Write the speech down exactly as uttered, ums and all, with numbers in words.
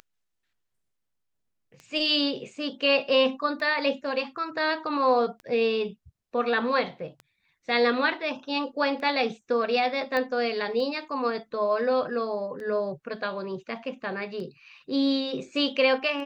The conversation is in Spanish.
Sí, sí que es contada, la historia es contada como eh, por la muerte. O sea, la muerte es quien cuenta la historia de tanto de la niña como de todos lo- lo- los protagonistas que están allí. Y sí, creo que